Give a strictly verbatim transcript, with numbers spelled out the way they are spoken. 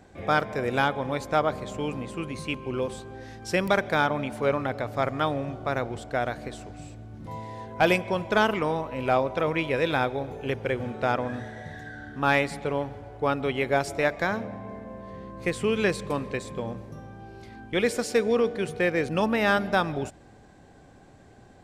parte del lago no estaba Jesús ni sus discípulos, se embarcaron y fueron a Cafarnaúm para buscar a Jesús. Al encontrarlo en la otra orilla del lago, le preguntaron: Maestro, ¿cuándo llegaste acá? Jesús les contestó: Yo les aseguro que ustedes no me andan buscando